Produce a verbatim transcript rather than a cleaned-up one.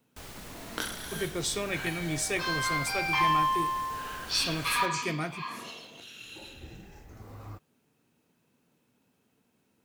Molte persone che in ogni secolo sono stati chiamati, sono stati chiamati